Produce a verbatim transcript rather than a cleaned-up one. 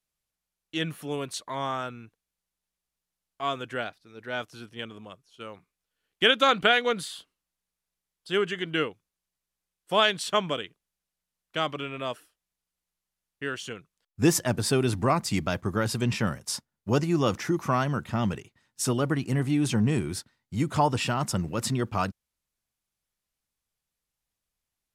influence on on the draft. And the draft is at the end of the month. So get it done, Penguins. See what you can do. Find somebody competent enough here soon. This episode is brought to you by Progressive Insurance. Whether you love true crime or comedy, celebrity interviews or news, you call the shots on what's in your podcast.